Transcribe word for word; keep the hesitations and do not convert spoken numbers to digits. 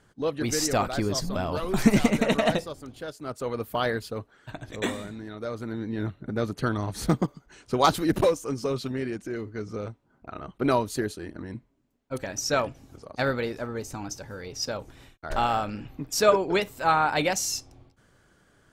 Loved your we video. Stalk you as well. I saw some chestnuts over the fire, so, so uh, and you know that was an you know that was a turnoff. So, so watch what you post on social media too, because uh, I don't know. But no, seriously, I mean. Okay, so awesome. everybody, everybody's telling us to hurry. So, right. um, so with uh, I guess